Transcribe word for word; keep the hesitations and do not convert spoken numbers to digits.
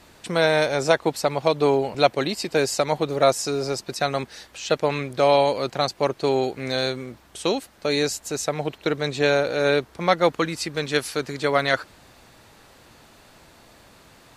Zakup samochodu dla policji to jest samochód wraz ze specjalną przyczepą do transportu psów. To jest samochód, który będzie pomagał policji, będzie w tych działaniach